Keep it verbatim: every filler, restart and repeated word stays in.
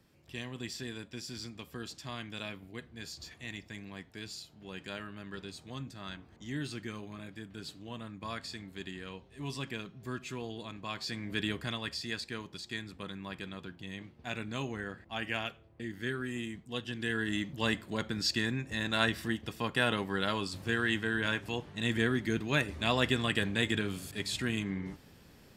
Can't really say that this isn't the first time that I've witnessed anything like this. Like, I remember this one time, years ago, when I did this one unboxing video. It was like a virtual unboxing video, kind of like C S G O with the skins, but in like another game. Out of nowhere, I got a very legendary, like, weapon skin, and I freaked the fuck out over it. I was very, very hypeful in a very good way. Not like in like a negative, extreme